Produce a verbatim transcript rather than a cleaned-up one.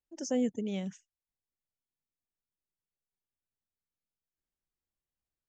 ¿Cuántos años tenías?